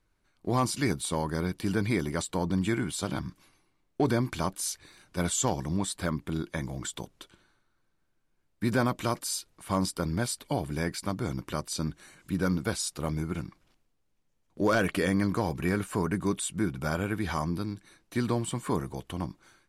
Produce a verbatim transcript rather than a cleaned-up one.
och hans ledsagare till den heliga staden Jerusalem och den plats där Salomos tempel en gång stått. Vid denna plats fanns den mest avlägsna böneplatsen vid den västra muren. Och ärkeängeln Gabriel förde Guds budbärare vid handen till dem som föregått honom,